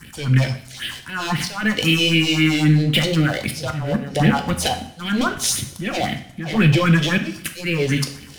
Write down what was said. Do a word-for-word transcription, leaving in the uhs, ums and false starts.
Uh, started in January, so uh, yeah. what's that, nine months? Yeah. yeah. I want to join that journey. It is. It's